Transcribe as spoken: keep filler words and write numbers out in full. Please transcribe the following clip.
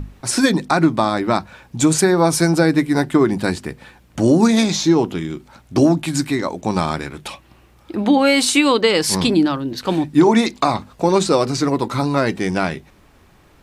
すでにある場合は、女性は潜在的な脅威に対して防衛しようという動機づけが行われると。防衛しようで好きになるんですか、うん、もっとよりあこの人は私のことを考えていない、